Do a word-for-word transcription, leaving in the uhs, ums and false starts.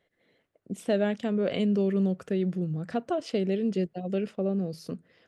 Severken böyle en doğru noktayı bulmak. Hatta şeylerin cezaları falan olsun.